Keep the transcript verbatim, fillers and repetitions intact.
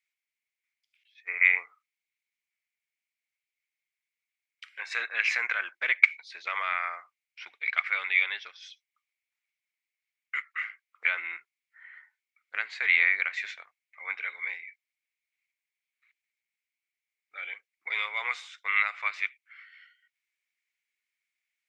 Sí. Es el, el Central Perk, se llama su- el café donde iban ellos. Gran, gran serie, eh, graciosa. Aguante la comedia. Dale. Bueno, vamos con una fácil.